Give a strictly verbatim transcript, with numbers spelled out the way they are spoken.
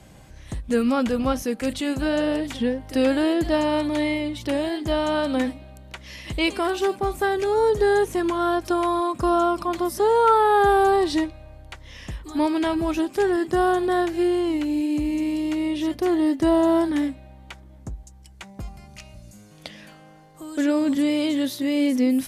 Demande-moi ce que tu veux, je te le donnerai, je te le donnerai. Et quand je pense à nous deux, c'est moi ton corps quand on sera âgé. Moi mon amour, je te le donne à vie, je te le donnerai. Aujourd'hui je suis une